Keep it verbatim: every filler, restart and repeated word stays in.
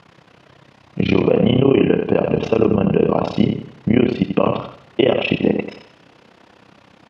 Giovannino est le père de Salomone de Grassi, lui aussi peintre et architecte.